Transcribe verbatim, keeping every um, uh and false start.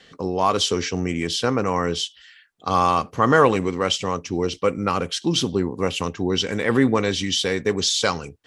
a lot of social media seminars, uh, primarily with restaurateurs, but not exclusively with restaurateurs. And everyone, as you say, they were selling.